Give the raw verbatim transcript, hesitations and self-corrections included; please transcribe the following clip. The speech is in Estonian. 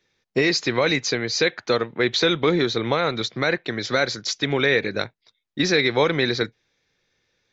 Eesti valitsemissektor võib sel põhjusel majandust märkimisväärselt stimuleerida, isegi vormiliselt